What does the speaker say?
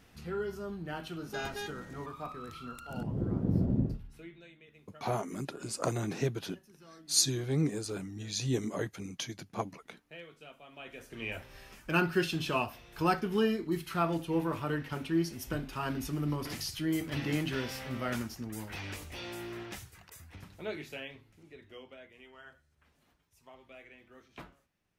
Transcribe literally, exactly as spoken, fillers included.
Terrorism, natural disaster, and overpopulation are all on the rise. So even though you may think apartment is uninhabited, serving as a museum open to the public. Hey, what's up? I'm Mike Escamilla. And I'm Christian Schaff. Collectively, we've traveled to over one hundred countries and spent time in some of the most extreme and dangerous environments in the world. I know what you're saying. You can get a go bag anywhere, survival bag at any grocery store.